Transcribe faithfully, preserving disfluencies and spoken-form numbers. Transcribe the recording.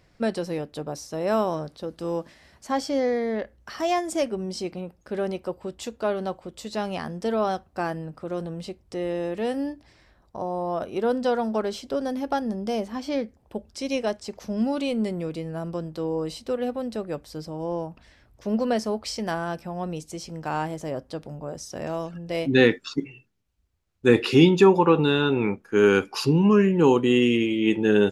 맞아서 여쭤봤어요. 저도 사실 하얀색 음식, 그러니까 고춧가루나 고추장이 안 들어간 그런 음식들은 어, 이런저런 거를 시도는 해봤는데 사실 복지리 같이 국물이 있는 요리는 한 번도 시도를 해본 적이 없어서 궁금해서 혹시나 경험이 있으신가 해서 여쭤본 거였어요. 근데 네, 네, 개인적으로는 그 국물 요리는